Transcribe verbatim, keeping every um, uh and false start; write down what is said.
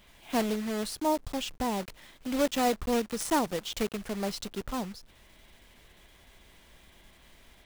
handing her a small plush bag into which I had poured the salvage taken from my sticky palms.